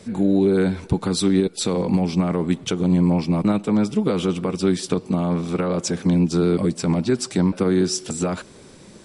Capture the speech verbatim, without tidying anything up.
reguły pokazuje, co można robić, czego nie można. Natomiast druga rzecz bardzo istotna w relacjach między ojcem a dzieckiem to jest zachęt